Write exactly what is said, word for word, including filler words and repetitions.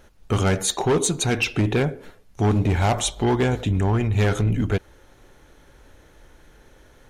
Bereits kurze Zeit später wurden die Habsburger die neuen Herren über